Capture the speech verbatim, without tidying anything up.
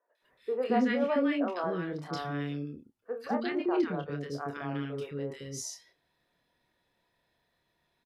Because I Because I feel feel like like a a lot lot of of the time, time, because because I I think think we we talked talked about about this this before, I'm not okay with this.